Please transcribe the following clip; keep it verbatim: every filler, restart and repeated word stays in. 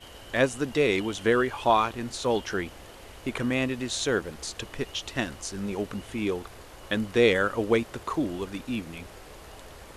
As the day was very hot and sultry, he commanded his servants to pitch tents in the open field, and there await the cool of the evening.